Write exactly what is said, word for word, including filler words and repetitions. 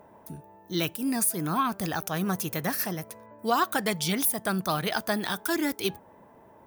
لكن صناعة الأطعمة تدخلت وعقدت جلسة طارئة أقرت